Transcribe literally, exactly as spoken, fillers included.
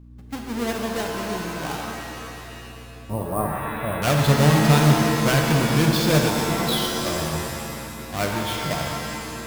Oh, wow. Uh, that was a long time ago, back in the mid seventies. Uh, I was uh,